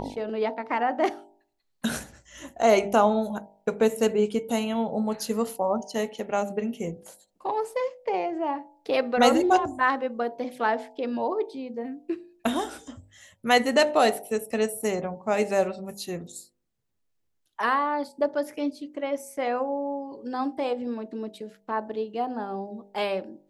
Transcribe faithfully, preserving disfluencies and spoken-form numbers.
Eu não ia com a cara dela. É, então eu percebi que tem um, um motivo forte é quebrar os brinquedos. Com certeza. Quebrou Mas e minha quando... Barbie Butterfly, eu fiquei mordida. Mas e depois que vocês cresceram, quais eram os motivos? Ah, depois que a gente cresceu, não teve muito motivo para briga, não. É,